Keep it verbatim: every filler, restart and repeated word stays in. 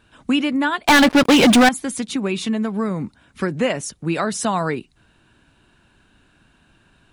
We did not adequately address the situation in the room. For this, we are sorry.